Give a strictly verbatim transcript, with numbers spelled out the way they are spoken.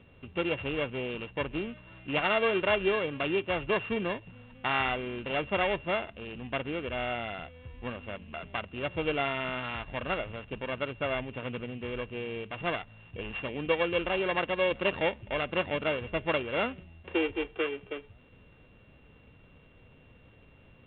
victorias seguidas del Sporting, y ha ganado el Rayo en Vallecas dos uno al Real Zaragoza en un partido que era, bueno, o sea, partidazo de la jornada. O sea, es que por la tarde estaba mucha gente pendiente de lo que pasaba. El segundo gol del Rayo lo ha marcado Trejo. Hola, Trejo, otra vez, estás por ahí, ¿verdad? Sí, sí, estoy, estoy.